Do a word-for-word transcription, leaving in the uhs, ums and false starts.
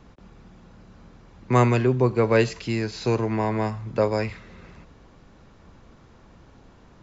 мама люба гавайские сурмама давай